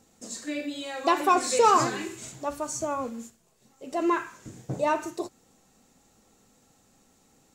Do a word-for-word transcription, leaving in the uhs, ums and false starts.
Dus ik weet niet uh, dat was Sam. Dat was Sam. Ik heb maar... Je had het toch...